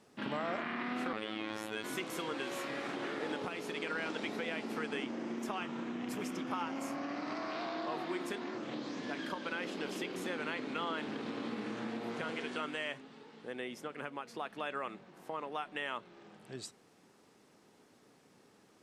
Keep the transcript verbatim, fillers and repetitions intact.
Kamara trying to use the six cylinders in the pacer to get around the big V eight through the tight, twisty parts of Winton. That combination of six, seven, eight, and nine. Can't get it done there, then he's not going to have much luck later on. Final lap now. He's